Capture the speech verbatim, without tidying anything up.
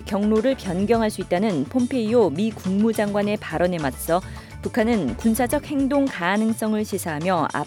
경로를 변경할 수 있다는 폼페이오 미 국무장관의 발언에 맞서 북한은 군사적 행동 가능성을 시사하며